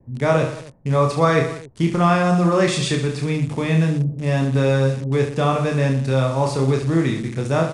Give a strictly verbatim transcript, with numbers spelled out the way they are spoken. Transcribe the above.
Gotta, you know, it's why keep an eye on the relationship between Quinn and, and uh, with Donovan and uh, also with Rudy, because that